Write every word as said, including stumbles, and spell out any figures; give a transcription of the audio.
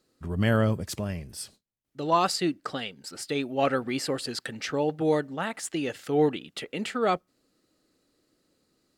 Romero explains. The lawsuit claims the State Water Resources Control Board lacks the authority to interrupt